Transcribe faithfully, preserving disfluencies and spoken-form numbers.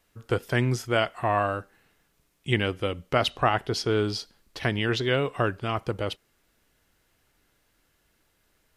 The things that are, you know, the best practices ten years ago are not the best.